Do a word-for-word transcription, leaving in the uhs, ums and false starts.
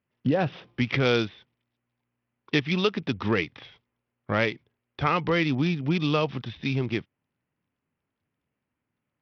Yes, because if you look at the greats, right? Tom Brady, we we love to see him get